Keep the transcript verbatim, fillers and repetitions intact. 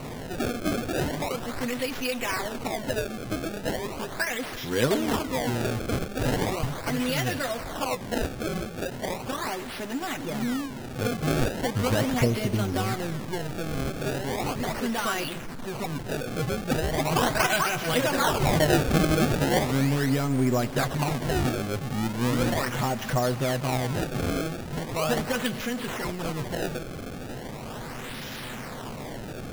As soon as they see a guy, they'll call the, the first. Really? And then the other girls called the, the, the guy for the night. Yeah. Mm-hmm. That's what I did on Donna. That's when I... When we're young, we like that. We really like hot cars that But it doesn't print the same way.